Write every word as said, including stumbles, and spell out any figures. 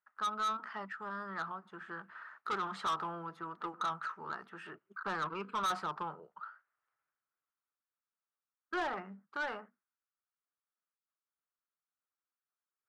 刚刚开春，然后就是各种小动物就都刚出来，就是很容易碰到小动物。对对，